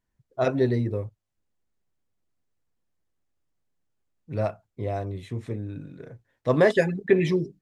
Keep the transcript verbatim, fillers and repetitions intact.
قبل العيد اه. لا يعني شوف ال... طب ماشي احنا ممكن نشوف.